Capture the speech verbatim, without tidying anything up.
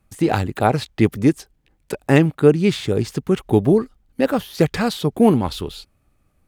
C اہلکارس ٹپ دژ تہٕ أمۍ کٔر یہ شائستہ پٲٹھۍ قبول، مےٚ گوٚو سیٹھاہ سکون محسوس۔